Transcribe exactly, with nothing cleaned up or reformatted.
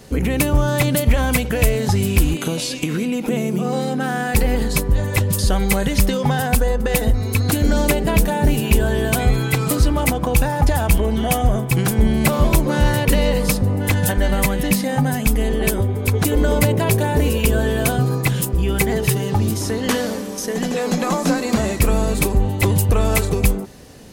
We drink the wine that drive me crazy, cause it really pay me. Oh my days, somebody steal my baby. You know make I carry your love. This mama go back up, oh no. Mm. Oh my days, I never want to share my girl. You know make I carry your love. You never be sell love, sell love. Don't carry my cross, go, go, cross, go.